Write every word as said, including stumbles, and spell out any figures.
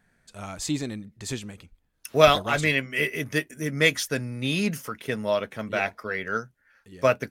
uh, season in decision making. Well, I mean, it, it it makes the need for Kinlaw to come back yeah. greater, yeah. but the